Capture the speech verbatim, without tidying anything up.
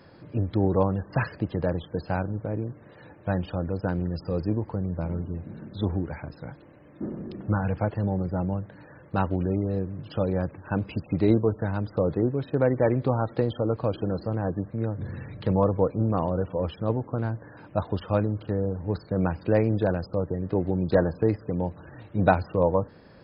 این دوران سختی که درش به سر میبریم و انشالله زمین سازی بکنیم برای ظهور حضرت. معرفت امام زمان مقوله شاید هم پیچیده‌ای باشه هم ساده‌ای باشه، ولی در این دو هفته انشالله کارشناسان عزیز میان که ما رو با این معارف آشنا بکنن و خوشحالیم که حسن مسئله این جلسات، یعنی دومین جلسه است که ما این بحث رو آغاز